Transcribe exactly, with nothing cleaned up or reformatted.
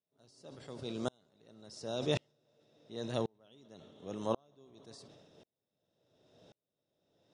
السبح في الماء لأن السابح يذهب بعيدا والمراد بتسبيح